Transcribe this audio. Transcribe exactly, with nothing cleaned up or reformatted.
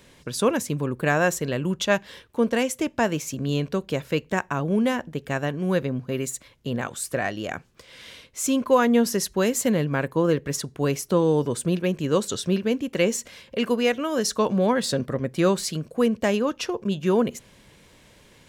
Personas involucradas en la lucha contra este padecimiento que afecta a una de cada nueve mujeres en Australia. Cinco años después, en el marco del presupuesto dos mil veintidós dos mil veintitrés, el gobierno de Scott Morrison prometió cincuenta y ocho millones